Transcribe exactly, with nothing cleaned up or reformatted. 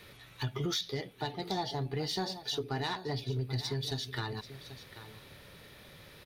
El clúster permet a les empreses superar les limitacions d'escala.